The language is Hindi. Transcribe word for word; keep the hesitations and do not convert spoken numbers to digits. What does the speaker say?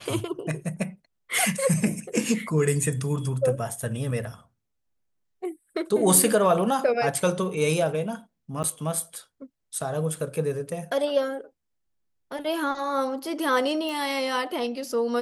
कोडिंग से दूर दूर तक वास्ता नहीं है मेरा। तो उससे करवा लो ना। समझ। आजकल तो ए आई आ गए ना। मस्त मस्त सारा कुछ करके दे देते हैं। अरे यार, अरे हाँ, मुझे ध्यान ही नहीं आया यार, थैंक यू सो